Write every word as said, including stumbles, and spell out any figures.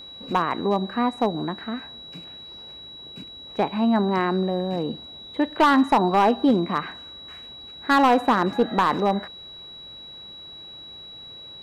บาทรวมค่าส่งนะคะจัดให้งามๆเลยชุดกลางสองร้อยกิ่งค่ะห้าร้อยสามสิบบาทรวม